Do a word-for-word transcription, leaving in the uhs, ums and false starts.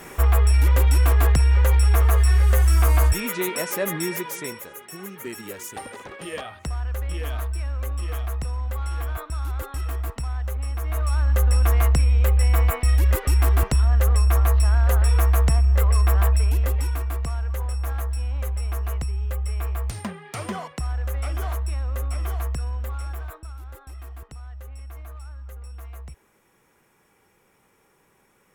D J S M Music Center, Fulberia se. Yeah, yeah, yeah.